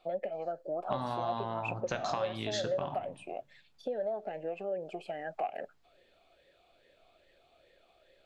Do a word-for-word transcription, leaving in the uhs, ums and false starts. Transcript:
能感觉到骨头，其他地方是不在抗议是吧？先有那个感觉，先有那个感觉之后，你就想要改了。